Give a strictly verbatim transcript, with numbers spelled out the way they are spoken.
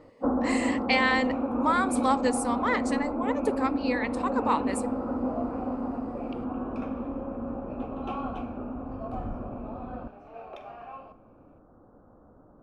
And moms love this so much. And I wanted to come here and talk about this.